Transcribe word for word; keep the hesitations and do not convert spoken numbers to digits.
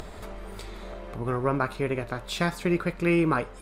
But we're going to run back here to get that chest really quickly. My